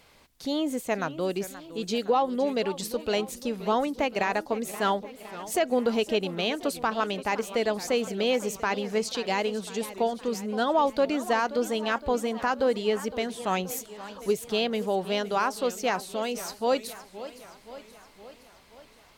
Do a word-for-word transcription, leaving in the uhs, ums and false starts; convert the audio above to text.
quinze senadores e de igual número de suplentes que vão integrar a comissão. Segundo o requerimento, os parlamentares terão seis meses para investigarem os descontos não autorizados em aposentadorias e pensões. O esquema envolvendo associações foi